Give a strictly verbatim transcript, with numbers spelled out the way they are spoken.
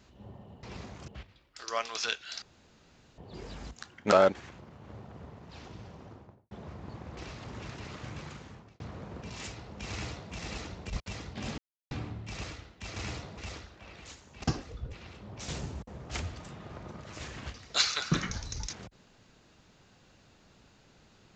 Run with it. Nine.